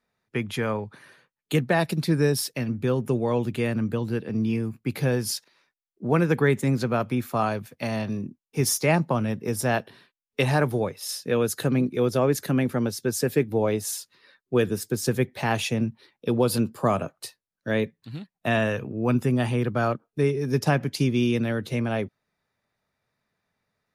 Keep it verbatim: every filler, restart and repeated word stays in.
Big Joe, get back into this and build the world again and build it anew, because one of the great things about B five and his stamp on it is that it had a voice. It was coming, it was always coming from a specific voice with a specific passion. It wasn't product, right? Mm-hmm. Uh, one thing I hate about the, the type of T V and entertainment I